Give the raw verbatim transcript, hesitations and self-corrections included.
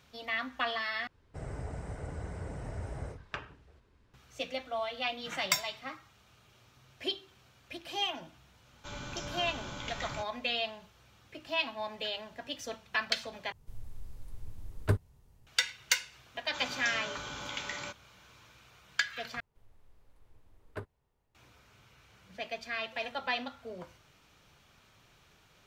มีน้ำปลาเสร็จเรียบร้อยยายนีใส่อะไรคะพริกพริกแห้งพริกแห้งแล้วก็หอมแดงพริกแห้งหอมแดงกับพริกสดตำผสมกันแล้วก็กระชายกระชายใส่กระชายไปแล้วก็ใบมะกรูด